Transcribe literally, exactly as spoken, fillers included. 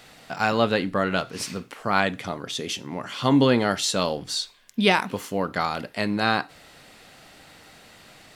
I love that you brought it up. It's the pride conversation. We're humbling ourselves yeah. before God. And that